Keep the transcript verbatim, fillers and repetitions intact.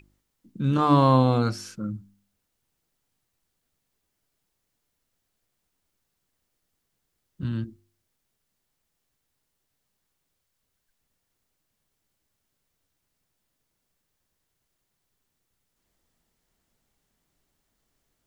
Nossa. Hum.